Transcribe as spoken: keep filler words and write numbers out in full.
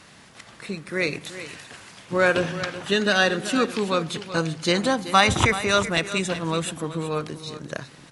Okay, great. We're at agenda item two, approval of, of agenda. Vice Chair Fields, may I please have a motion for approval of the agenda?